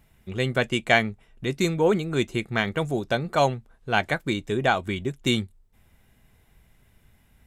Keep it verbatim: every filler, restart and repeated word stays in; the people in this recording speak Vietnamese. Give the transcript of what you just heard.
lên Vatican để tuyên bố những người thiệt mạng trong vụ tấn công là các vị tử đạo vì đức tin.